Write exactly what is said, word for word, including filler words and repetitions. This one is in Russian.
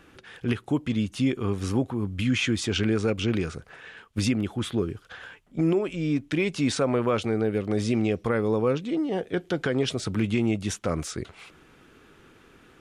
легко перейти в звук бьющегося железа об железо в зимних условиях. Ну и третье, и самое важное, наверное, зимнее правило вождения – это, конечно, соблюдение дистанции.